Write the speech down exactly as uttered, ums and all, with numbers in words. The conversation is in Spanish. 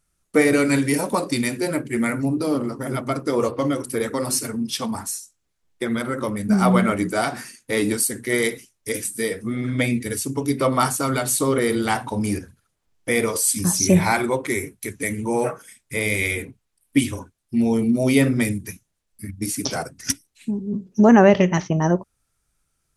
Pero en el viejo continente, en el primer mundo, lo que es la parte de Europa, me gustaría conocer mucho más. ¿Qué me recomienda? Ah, bueno, Mm, ahorita eh, yo sé que este, me interesa un poquito más hablar sobre la comida, pero sí, sí, es así. algo que, que tengo eh, fijo, muy, muy en mente, visitarte. Mm, Bueno, a ver, relacionado